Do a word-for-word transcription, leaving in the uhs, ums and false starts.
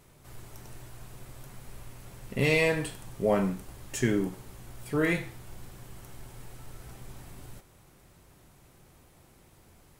And one, two, three.